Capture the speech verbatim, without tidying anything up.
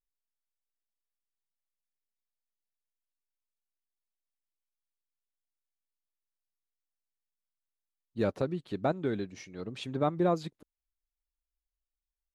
Ya tabii ki ben de öyle düşünüyorum. Şimdi ben birazcık